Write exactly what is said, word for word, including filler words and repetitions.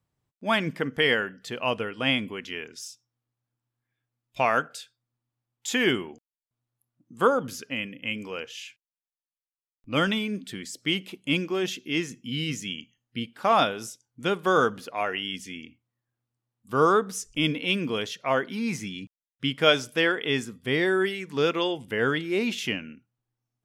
when compared to other languages. Part two. Verbs in English. Learning to speak English is easy because the verbs are easy. Verbs in English are easy because there is very little variation.